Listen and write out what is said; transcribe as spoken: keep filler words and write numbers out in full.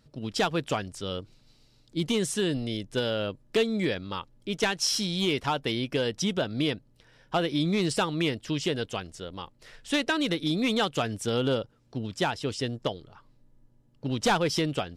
股价会转折，一定是你的根源嘛。一家企业它的一个基本面，它的营运上面出现了转折嘛。所以当你的营运要转折了，股价就先动了，股价会先转